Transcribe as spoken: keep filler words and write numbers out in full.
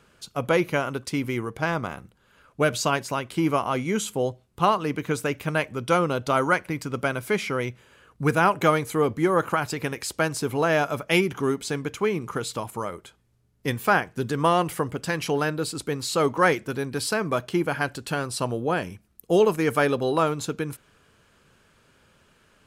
a baker and a T V repairman. Websites like Kiva are useful partly because they connect the donor directly to the beneficiary without going through a bureaucratic and expensive layer of aid groups in between, Christoph wrote. In fact, the demand from potential lenders has been so great that in December, Kiva had to turn some away. All of the available loans had been